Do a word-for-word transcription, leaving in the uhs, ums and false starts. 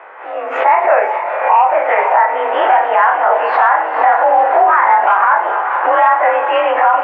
Inspectors, officers at hindi matiyang na opisyal na kumukuha ng bahagi mula sa receiving